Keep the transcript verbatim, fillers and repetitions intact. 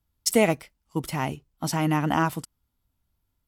Sterk, roept hij als hij naar een avond